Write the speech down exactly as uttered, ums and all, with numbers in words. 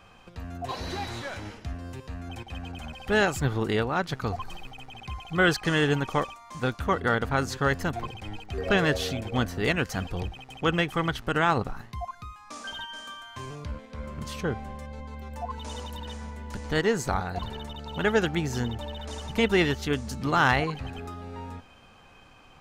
That's completely illogical. The murder is committed in the court, the courtyard of Hazakura Temple. Claiming that she went to the inner temple would make for a much better alibi. It's true. But that is odd. Whatever the reason, I can't believe that she would lie.